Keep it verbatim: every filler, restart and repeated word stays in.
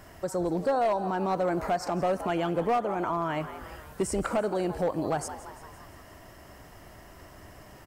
As a little girl, my mother impressed on both my younger brother and I this incredibly important lesson.